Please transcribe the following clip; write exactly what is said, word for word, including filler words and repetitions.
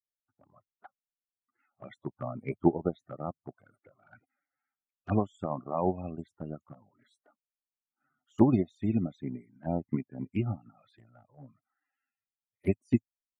asematta. Astutaan etuovesta rappukäytävään. Talossa on rauhallista ja kaunista. Sulje silmäsi, niin näet, miten ihanaa siellä on. Etsi